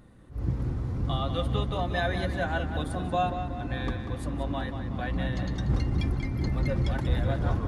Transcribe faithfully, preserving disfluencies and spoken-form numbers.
दोस्तों तो અમે આવી ગયા છે હાલ કોસંબા અને કોસંબામાં એક ભાઈને મદદ માટે આવ્યા હતા।